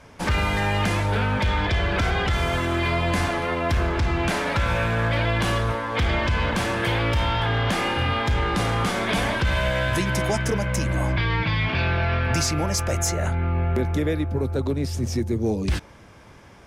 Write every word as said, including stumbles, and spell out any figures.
ventiquattro Mattino di Simone Spezia. Perché i veri protagonisti siete voi.